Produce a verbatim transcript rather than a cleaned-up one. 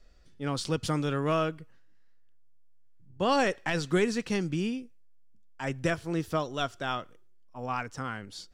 you know, slips under the rug. But as great as it can be, I definitely felt left out a lot of times.